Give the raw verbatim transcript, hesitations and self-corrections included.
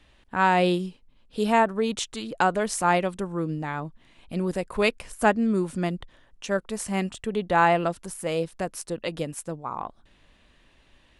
I... He had reached the other side of the room now, and with a quick, sudden movement, jerked his hand to the dial of the safe that stood against the wall.